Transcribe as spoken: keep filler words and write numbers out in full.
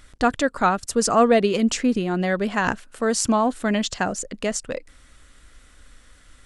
Doctor Crofts was already in treaty on their behalf for a small furnished house at Guestwick.